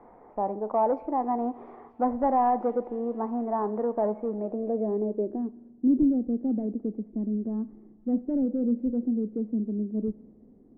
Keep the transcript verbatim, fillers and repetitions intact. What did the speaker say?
Sir ఇంకా కాలేజ్కి రాగానే వసుధర, జగతి, మహేంద్ర అందరూ కలిసి మీటింగ్లో జాయిన్ అయిపోయాక మీటింగ్ అయిపోయాక బయటికి వచ్చేస్తారు. ఇంకా వసుధర అయితే రిషి కోసం వెయిట్ చేస్తూ ఉంటుంది. ఇంకా